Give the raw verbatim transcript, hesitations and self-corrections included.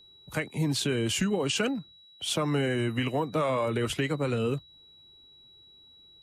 omkring hendes øh, syvårige søn, som øh, ville rundt og lave slik og ballade.